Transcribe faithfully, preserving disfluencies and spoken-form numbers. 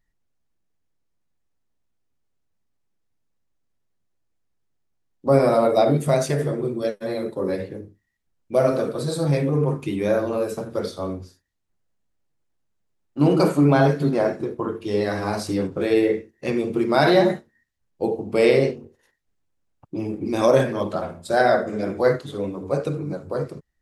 Bueno, la verdad mi infancia fue muy buena en el colegio. Bueno, te puse esos ejemplos porque yo era una de esas personas. Nunca fui mal estudiante porque, ajá, siempre en mi primaria ocupé mm, mejores notas. O sea, primer puesto, segundo puesto, primer puesto.